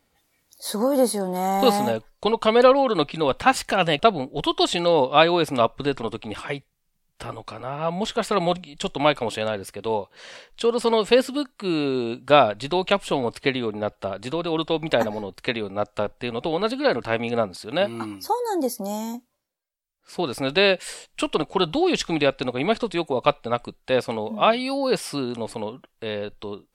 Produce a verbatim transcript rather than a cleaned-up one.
すごいですよね。そうですね。このカメラロールの機能は確かね、多分一昨年の iOS のアップデートの時に入ったのかな。もしかしたらもうちょっと前かもしれないですけど、ちょうどその Facebook が自動キャプションをつけるようになった、自動でオルトみたいなものをつけるようになったっていうのと同じぐらいのタイミングなんですよね。うん、あ、そうなんですね。そうですね。で、ちょっとね、これどういう仕組みでやってるのか今一つよく分かってなくって、その、うん、iOS のその、えっと、